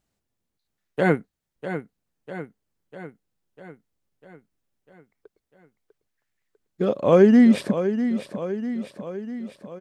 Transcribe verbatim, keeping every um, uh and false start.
Ya ya ya ya ya ya ya ya Ya aile ya işte aile ya işte aile işte aile işte